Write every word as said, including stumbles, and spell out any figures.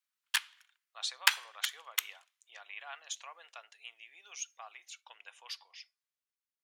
La seva coloració varia, i a l'Iran es troben tant individus pàl·lids com de foscos.